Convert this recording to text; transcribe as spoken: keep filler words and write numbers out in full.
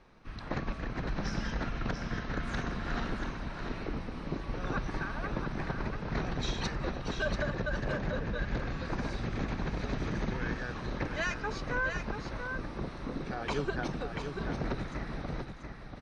Ja, Kasia. Ja, Kasia. Kaziuka, Kaziuka.